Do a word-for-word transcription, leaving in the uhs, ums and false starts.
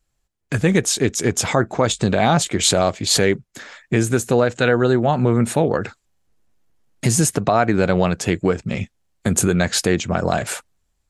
I think it's it's it's a hard question to ask yourself. You say, is this the life that I really want moving forward? Is this the body that I want to take with me into the next stage of my life?